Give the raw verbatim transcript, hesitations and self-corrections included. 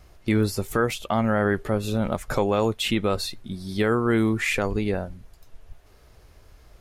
He was the first honorary president of Kollel Chibbus Yerushalayim.